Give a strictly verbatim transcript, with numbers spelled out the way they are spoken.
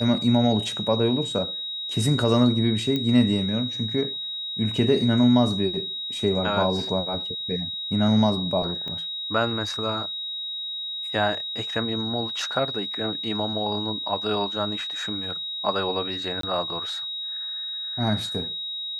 ama İmamoğlu çıkıp aday olursa kesin kazanır gibi bir şey yine diyemiyorum. Çünkü ülkede inanılmaz bir şey var, bağlılık Evet. var A K P'ye. İnanılmaz bir bağlılık var. Ben mesela yani Ekrem İmamoğlu çıkar da Ekrem İmamoğlu'nun aday olacağını hiç düşünmüyorum. Aday olabileceğini daha doğrusu. Ha işte.